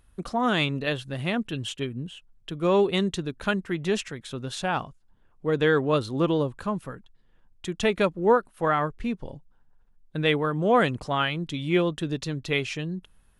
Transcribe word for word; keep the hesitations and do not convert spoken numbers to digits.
inclined as the Hampton students to go into the country districts of the South, where there was little of comfort, to take up work for our people, and they were more inclined to yield to the temptation